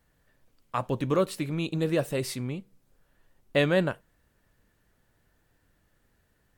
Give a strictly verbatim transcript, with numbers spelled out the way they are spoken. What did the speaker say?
από την πρώτη στιγμή είναι διαθέσιμη. Εμένα